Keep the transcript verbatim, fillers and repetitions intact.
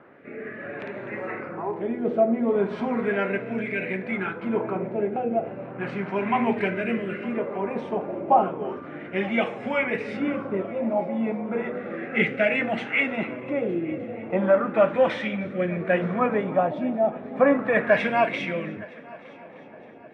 Queridos amigos del sur de la República Argentina, aquí los cantores Galga, les informamos que andaremos de gira por esos pagos. El día jueves siete de noviembre estaremos en Esquel, en la ruta doscientos cincuenta y nueve y Gallina, frente a la estación Action.